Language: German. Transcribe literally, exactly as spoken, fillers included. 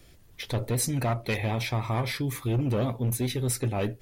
Stattdessen gab der Herrscher Haschuf Rinder und sicheres Geleit.